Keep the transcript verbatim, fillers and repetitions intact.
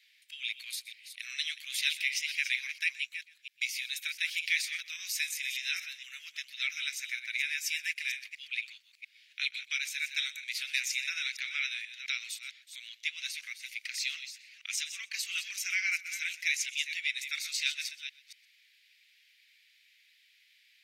públicos en un año crucial que exige rigor técnico, visión estratégica y sobre todo sensibilidad como nuevo titular de la Secretaría de Hacienda y Crédito Público. Al comparecer ante la Comisión de Hacienda de la Cámara de Diputados con motivo de su ratificación, aseguró que su labor será garantizar el crecimiento y bienestar social de su